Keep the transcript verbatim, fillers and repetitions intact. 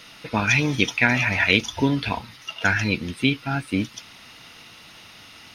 話興業街係喺觀塘，但係唔知巴士